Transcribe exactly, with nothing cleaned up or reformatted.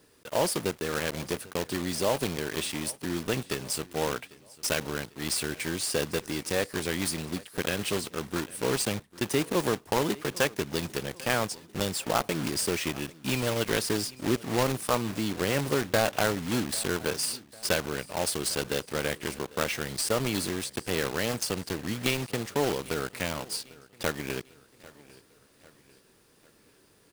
Also that they were having difficulty resolving their issues through LinkedIn support. CyberInt researchers said that the attackers are using leaked credentials or brute forcing to take over poorly protected LinkedIn accounts and then swapping the associated email addresses with one from the rambler dot r u service. CyberInt also said that threat actors were pressuring some users to pay a ransom to regain control of their accounts. Targeted